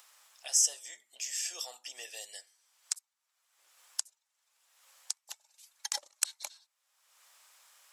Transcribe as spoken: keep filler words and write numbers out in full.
À sa vue, du feu remplit mes veines.